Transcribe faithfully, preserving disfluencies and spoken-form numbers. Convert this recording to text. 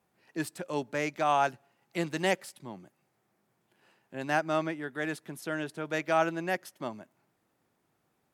is to obey God in the next moment. And in that moment, your greatest concern is to obey God in the next moment.